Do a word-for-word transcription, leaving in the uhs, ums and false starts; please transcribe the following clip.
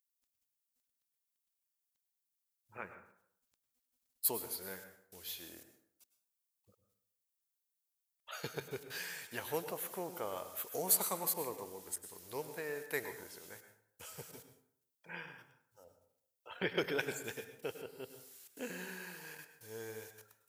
はい。そうですね。美味しい。いや、本当福岡、大阪もそうだと思うんですけど、のんべえ天国ですよね。よくないですね。え